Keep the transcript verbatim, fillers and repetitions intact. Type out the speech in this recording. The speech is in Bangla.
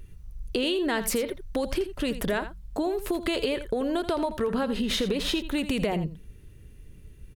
এই নাচের পথিকৃৎরা কুং ফুকে এর অন্যতম প্রভাব হিসেবে স্বীকৃতি দেন।